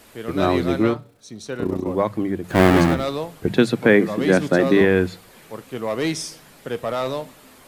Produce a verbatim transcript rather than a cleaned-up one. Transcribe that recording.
Acknowledge the group. We welcome you to come and participate, suggest ideas,